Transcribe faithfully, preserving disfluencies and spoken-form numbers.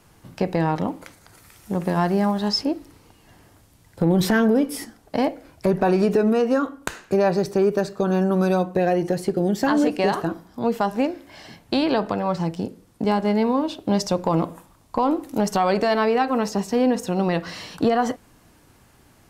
que pegarlo. Lo pegaríamos así. Como un sándwich. ¿Eh? El palillito en medio y las estrellitas con el número pegadito así como un sándwich. Así queda, está. Muy fácil. Y lo ponemos aquí. Ya tenemos nuestro cono con nuestro arbolito de Navidad, con nuestra estrella y nuestro número. Y ahora